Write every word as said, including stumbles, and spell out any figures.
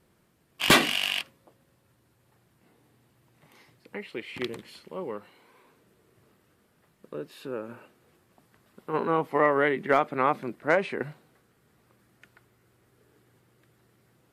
It's actually shooting slower. Let's, uh, I don't know if we're already dropping off in pressure.